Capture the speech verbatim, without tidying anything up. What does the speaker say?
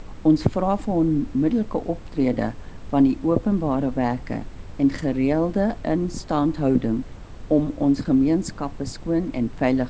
Ons vra vir onmiddellike optrede van die openbare werke en gereelde instandhouding om ons gemeenskappe skoon en veilig